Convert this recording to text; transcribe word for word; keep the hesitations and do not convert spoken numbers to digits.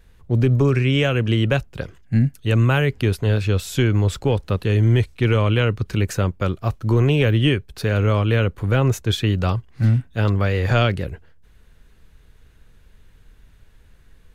Och det börjar bli bättre. Mm. Jag märker just när jag kör sumoskott att jag är mycket rörligare på till exempel att gå ner djupt, så jag är rörligare på vänster sida mm. än vad jag är höger.